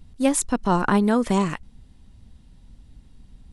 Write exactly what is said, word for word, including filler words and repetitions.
Yes, Papa, I know that.